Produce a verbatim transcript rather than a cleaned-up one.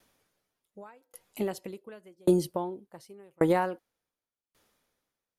White en las películas de James Bond, Casino Royale.